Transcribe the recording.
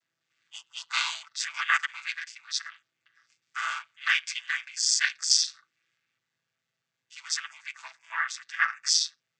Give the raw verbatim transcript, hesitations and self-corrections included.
to another movie that he was in. Uh, nineteen ninety-six. He was in a movie called Mars Attacks.